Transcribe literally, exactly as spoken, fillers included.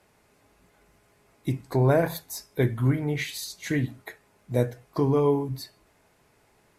It left a greenish streak that glowed.